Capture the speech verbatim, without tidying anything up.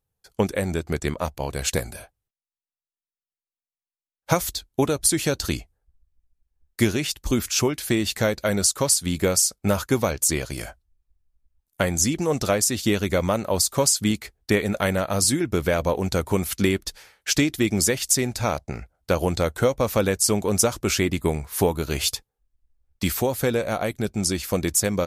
und endet mit dem Abbau der Stände. Haft oder Psychiatrie. Gericht prüft Schuldfähigkeit eines Coswigers nach Gewaltserie. Ein siebenunddreißigjähriger Mann aus Coswig, der in einer Asylbewerberunterkunft lebt, steht wegen sechzehn Taten, darunter Körperverletzung und Sachbeschädigung, vor Gericht. Die Vorfälle ereigneten sich von Dezember